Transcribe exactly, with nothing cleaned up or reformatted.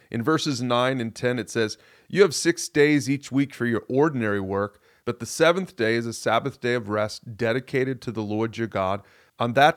In verses nine and ten, it says, "You have six days each week for your ordinary work, but the seventh day is a Sabbath day of rest dedicated to the Lord your God. On that